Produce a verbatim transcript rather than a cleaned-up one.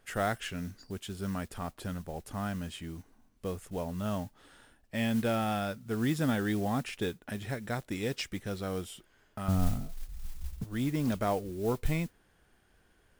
Traction, which is in my top ten of all time, as you both well know. And uh, the reason I rewatched it, I got the itch because I was uh, reading about Warpaint